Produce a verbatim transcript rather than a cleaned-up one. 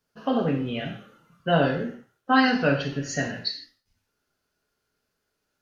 The following year, though, by a vote of the Senate.